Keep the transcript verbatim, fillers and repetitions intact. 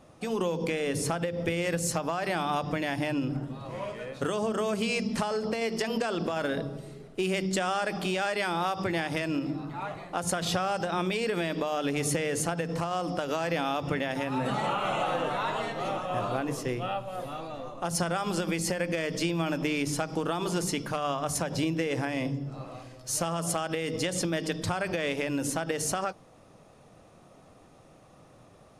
क्यों रोके साडे पैर सवारियां अपने हैं रोह रोही थलते जंगल पर इहे चार कियारियां अपने हैं असा शाद अमीर में बाल हिस्से साडे थाल तगारियां अपने हैं मेहरबानी से असा रमज विसर गए जीवन दी साकू रमज सिखा असा जींदे हैं साह साडे जिस्म च ठर गए हैं साडे साह